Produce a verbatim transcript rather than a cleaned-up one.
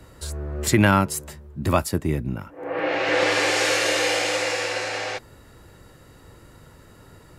třináct dvacet jedna.